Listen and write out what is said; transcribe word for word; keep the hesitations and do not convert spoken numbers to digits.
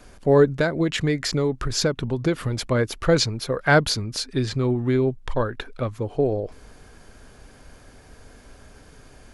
For that which makes no perceptible difference by its presence or absence is no real part of the whole.